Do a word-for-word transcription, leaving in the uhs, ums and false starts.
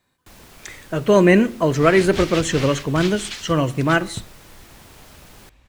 Actualment, els horaris de preparació de les comandes són els dimarts.